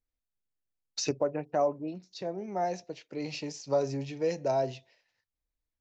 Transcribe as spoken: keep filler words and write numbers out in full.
Você pode achar alguém que te ame mais para te preencher esse vazio de verdade.